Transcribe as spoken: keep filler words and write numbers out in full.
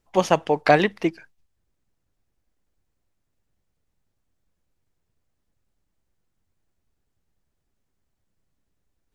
Posapocalíptica.